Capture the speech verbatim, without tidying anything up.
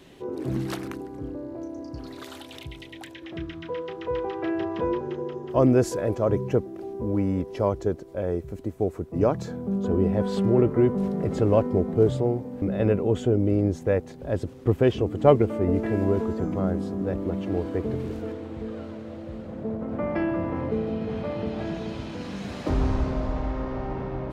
On this Antarctic trip, we chartered a fifty-four foot yacht, so we have a smaller group. It's a lot more personal, and it also means that as a professional photographer you can work with your clients that much more effectively.